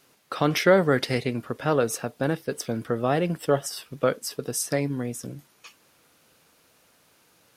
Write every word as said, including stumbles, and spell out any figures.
Contra-rotating propellers have benefits when providing thrust for boats for the same reason.